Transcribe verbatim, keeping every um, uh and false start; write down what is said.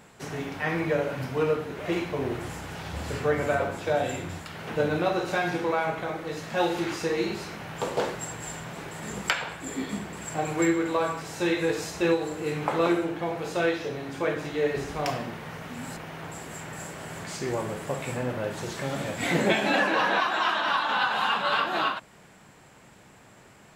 the anger and will of the people to bring about change. Then another tangible outcome is healthy seas. And we would like to see this still in global conversation in twenty years' time. See one of the fucking animators, can't you?